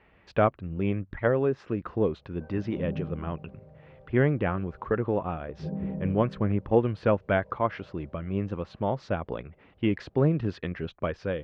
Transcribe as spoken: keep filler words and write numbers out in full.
stopped and leaned perilously close to the dizzy edge of the mountain, peering down with critical eyes, and once when he pulled himself back cautiously by means of a small sapling, he explained his interest by saying,